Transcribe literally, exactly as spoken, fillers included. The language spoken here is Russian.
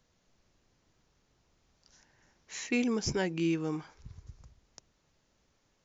фильмы с нагиевым